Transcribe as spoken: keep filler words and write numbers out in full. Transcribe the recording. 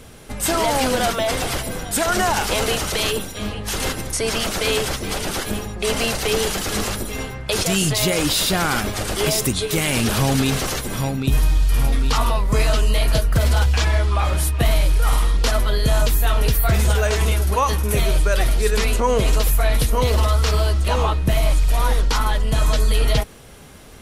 Nephew, what up, man? Turn up. M V P, C D B, D B B, D J Sean. It's the gang, homie, homie, homie. I'm a real nigga cause I earn my respect. Double up, family first. These ladies fuck niggas better get in tune. Nigga fresh, nigga my hood got my back. I'll never leave that.